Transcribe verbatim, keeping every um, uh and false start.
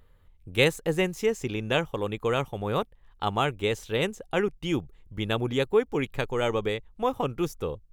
Gas এজেন্সীয়ে cylinder সলনি কৰাৰ সময়ত আমাৰ গেছ ৰেঞ্জ আৰু টিউব বিনামূলীয়াকৈ পৰীক্ষা কৰাৰ বাবে মই সন্তুষ্ট।